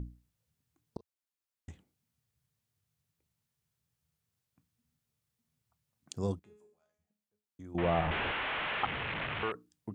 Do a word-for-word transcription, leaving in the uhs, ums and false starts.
A little giveaway. You uh,